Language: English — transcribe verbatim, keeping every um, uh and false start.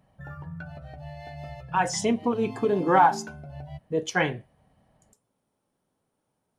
I simply couldn't grasp the train.